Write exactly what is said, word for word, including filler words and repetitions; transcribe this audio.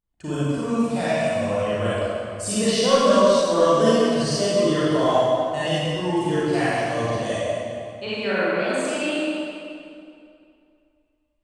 To improve cash flow on your rental, see the show notes for a link to schedule your call and improve your cash flow today. If you're a real estate agent,